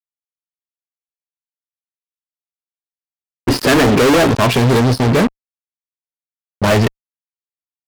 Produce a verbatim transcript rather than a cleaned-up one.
السنة الجاية ما تعرفش هينزل امتى السنة الجاية؟ وعايز